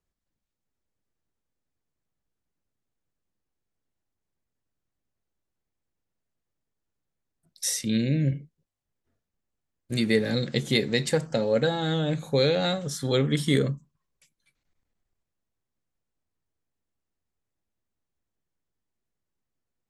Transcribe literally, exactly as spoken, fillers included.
Sí, literal. Es que de hecho hasta ahora juega súper brígido.